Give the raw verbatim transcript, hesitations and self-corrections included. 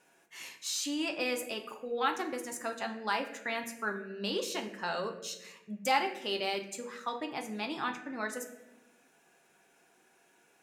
She is a quantum business coach and life transformation coach dedicated to helping as many entrepreneurs as